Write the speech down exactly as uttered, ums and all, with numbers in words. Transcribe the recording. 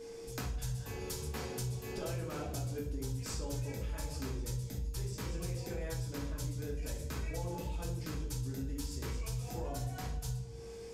Dynamite, uplifting, soulful house music. This is a mix going out to them. Happy birthday. one hundred releases from